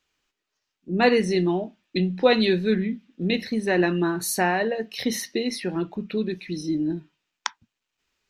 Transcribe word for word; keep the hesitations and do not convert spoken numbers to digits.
Malaisément, une poigne velue maîtrisa la main sale crispée sur un couteau de cuisine.